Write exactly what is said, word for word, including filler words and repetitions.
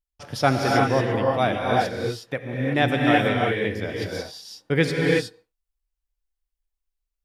percentage of rugby players that will never know that it exists. Because